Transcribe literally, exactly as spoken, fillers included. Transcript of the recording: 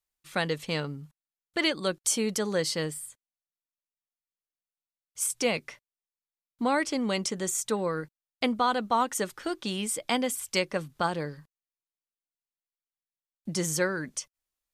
in front of him, but it looked too delicious. Stick. Martin went to the store and bought a box of cookies and a stick of butter. Dessert.